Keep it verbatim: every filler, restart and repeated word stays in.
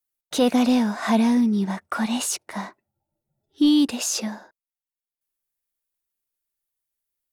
汚れを払うにはこれしかいいでしょう。